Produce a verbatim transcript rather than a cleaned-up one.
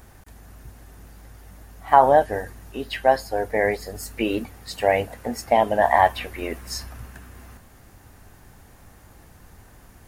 However, each wrestler varies in speed, strength, and stamina attributes.